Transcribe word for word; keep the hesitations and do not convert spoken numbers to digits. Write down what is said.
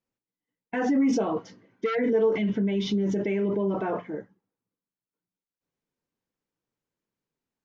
As a result, very little information is available about her.